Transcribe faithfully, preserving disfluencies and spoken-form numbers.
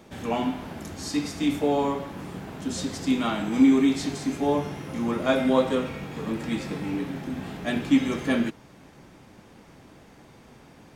from sixty-four to sixty-nine. When you reach sixty-four, you will add water to increase the humidity and keep your temperature.